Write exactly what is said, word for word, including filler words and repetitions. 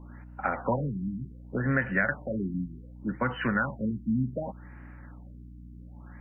a com és més llarg que l'oïda i pot sonar un timbre